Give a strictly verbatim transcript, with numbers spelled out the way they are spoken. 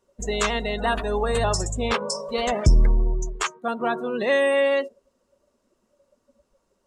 The end and that's the way of a king. Yeah. Congratulations.